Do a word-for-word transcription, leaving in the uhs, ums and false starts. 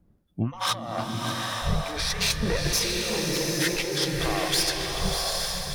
Geschichten der Erzählung vom finnischen Papst.